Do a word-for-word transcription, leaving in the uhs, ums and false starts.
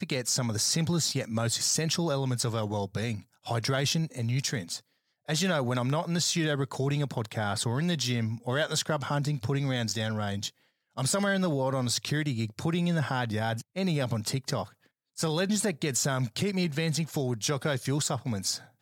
forget some of the simplest yet most essential elements of our well-being, hydration and nutrients. As you know, when I'm not in the studio recording a podcast or in the gym or out in the scrub hunting, putting rounds downrange, I'm somewhere in the world on a security gig, putting in the hard yards, ending up on TikTok. So the legends that get some keep me advancing forward Jocko Fuel supplements.